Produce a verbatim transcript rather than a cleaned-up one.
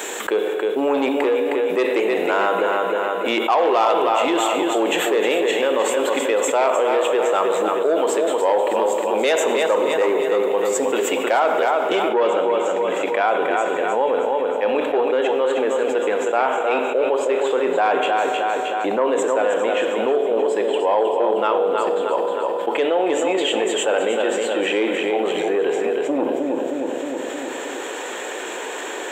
única, determinada, e ao lado disso, ou diferente, né, nós temos que pensar, ao invés de pensarmos no homossexual, que nós começamos a dar uma ideia um tanto quanto simplificada, perigosamente simplificada desse fenômeno, é muito importante que nós comecemos a pensar em homossexualidade, e não necessariamente no homossexual ou na homossexual. Porque não existe necessariamente esse sujeito, vamos dizer assim, puro.